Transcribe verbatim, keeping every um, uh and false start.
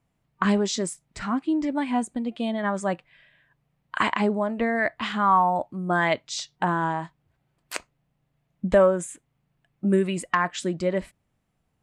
I was just talking to my husband again, and I was like, I, I wonder how much uh, those movies actually did affect